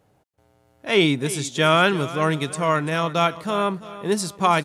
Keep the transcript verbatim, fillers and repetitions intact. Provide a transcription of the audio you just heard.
Hey, this is John with Learning Guitar Now dot com, and this is podcast